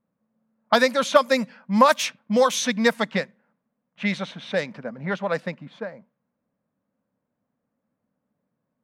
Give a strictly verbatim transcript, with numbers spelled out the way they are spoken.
I think there's something much more significant Jesus is saying to them. And here's what I think he's saying.